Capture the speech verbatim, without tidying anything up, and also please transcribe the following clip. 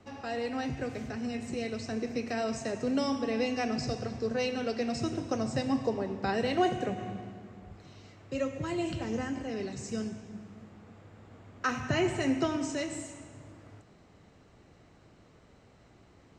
Padre nuestro que estás en el cielo, santificado sea tu nombre, venga a nosotros tu reino, lo que nosotros conocemos como el Padre nuestro. Pero ¿cuál es la gran revelación? Hasta ese entonces,